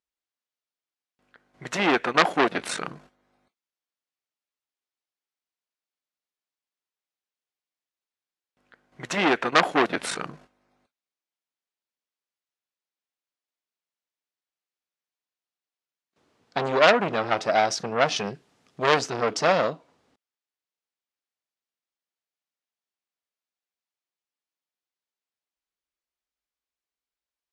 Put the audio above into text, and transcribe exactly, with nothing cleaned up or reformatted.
Где это находится? Где это находится? And you already know how to ask in Russian, where's the hotel?